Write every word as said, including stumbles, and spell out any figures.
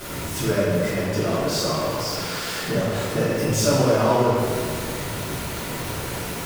thread and connected all the songs. You know, that in some way all the